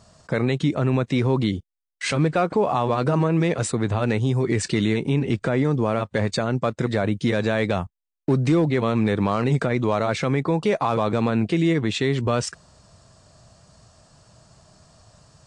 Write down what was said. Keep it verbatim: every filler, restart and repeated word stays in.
करने की अनुमति होगी। श्रमिका को आवागमन में असुविधा नहीं हो इसके लिए इन इकाइयों द्वारा पहचान पत्र जारी किया जाएगा। उद्योग एवं निर्माण इकाई द्वारा श्रमिकों के आवागमन के लिए विशेष बस